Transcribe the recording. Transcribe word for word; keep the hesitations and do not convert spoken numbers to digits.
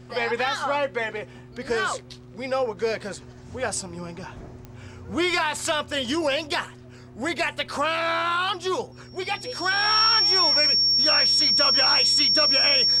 Baby, that's right, baby. Because no. we know we're good, because we got something you ain't got. We got something you ain't got. We got the crown jewel. We got the crown jewel, baby. The I C W I C W A